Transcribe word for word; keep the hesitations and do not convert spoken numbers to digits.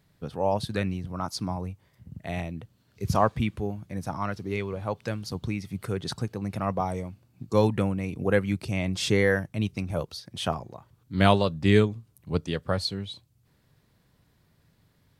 because we're all Sudanese, we're not Somali, and it's our people, and it's an honor to be able to help them. So please, if you could, just click the link in our bio. Go donate whatever you can. Share. Anything helps, inshallah. May Allah deal with the oppressors